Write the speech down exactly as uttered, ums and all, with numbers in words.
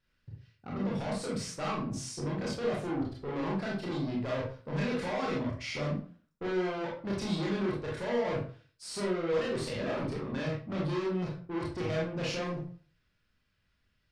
Ja, men de har substans och de kan spela fotboll och de kan kriga och de hänger kvar i matchen. Och med tio minuter kvar så reducerar de till och med. McGinn, ut i Henderson.